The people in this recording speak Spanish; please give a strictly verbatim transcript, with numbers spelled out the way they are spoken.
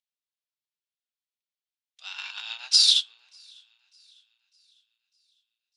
Paso.